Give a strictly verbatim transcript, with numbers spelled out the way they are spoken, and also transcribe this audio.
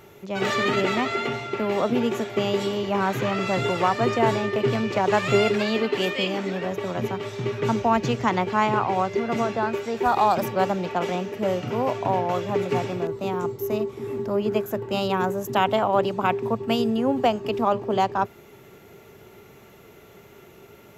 जाने थोड़ी देर में। तो अभी देख सकते हैं ये यहाँ से हम घर को वापस जा रहे हैं, क्योंकि हम ज़्यादा देर नहीं रुके थे। हमने बस थोड़ा सा हम पहुँचे, खाना खाया और थोड़ा बहुत डांस देखा और उसके बाद हम निकल रहे हैं घर को और घर में जाके मिलते हैं आपसे। तो ये देख सकते हैं यहाँ से स्टार्ट है और ये भाटकोट में न्यू बैंकेट हॉल खुला है। काफ़ी